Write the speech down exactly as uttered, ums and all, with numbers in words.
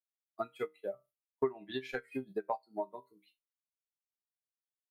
Antioquia, Colombie, chef-lieu du département d'Antioquie.